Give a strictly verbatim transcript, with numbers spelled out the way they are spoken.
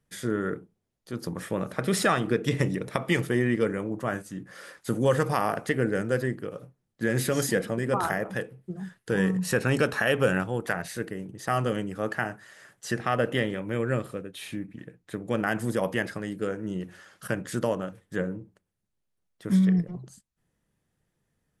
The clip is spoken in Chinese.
是就怎么说呢？它就像一个电影，它并非是一个人物传记，只不过是把这个人的这个人生写成了一个画了，台本，是吧？对，嗯。写成一个台本，然后展示给你，相当于你和看其他的电影没有任何的区别，只不过男主角变成了一个你很知道的人，就是这个样嗯。子。